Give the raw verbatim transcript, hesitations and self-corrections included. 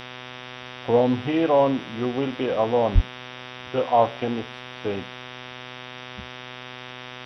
From here on you will be alone, the alchemist said.